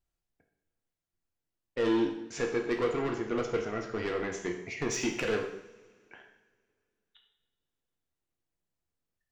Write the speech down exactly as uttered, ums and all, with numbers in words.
El setenta y cuatro por ciento de las personas cogieron este. Sí, creo.